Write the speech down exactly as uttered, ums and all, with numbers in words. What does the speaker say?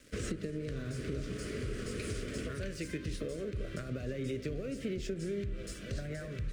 Si t'as miracle. Le problème, c'est que tu sois heureux, quoi. Ah bah là, il est heureux et puis les cheveux. Regarde.